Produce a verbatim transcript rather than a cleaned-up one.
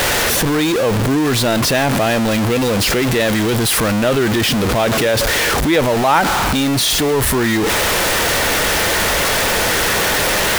three of Brewers on Tap. I am Lane Grindle, and it's great to have you with us for another edition of the podcast. We have a lot in store for you.